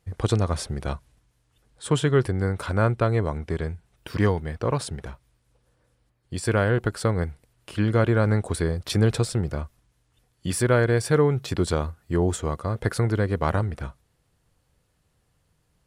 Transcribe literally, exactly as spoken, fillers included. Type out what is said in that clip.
퍼져나갔습니다. 소식을 듣는 가나안 땅의 왕들은 두려움에 떨었습니다. 이스라엘 백성은 길갈이라는 곳에 진을 쳤습니다. 이스라엘의 새로운 지도자 여호수아가 백성들에게 말합니다.